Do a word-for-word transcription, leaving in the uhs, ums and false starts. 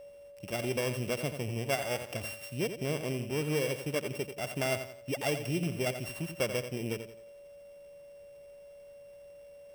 die gerade hier bei uns in Deutschland von Hannover auch gastiert, ne? Und Bojo erzählt uns jetzt erstmal, wie allgegenwärtig Fußballwetten in der